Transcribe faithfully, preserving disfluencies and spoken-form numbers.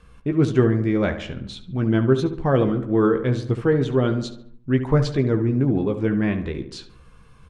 It was during the elections, when members of Parliament were, as the phrase runs, requesting a renewal of their mandates.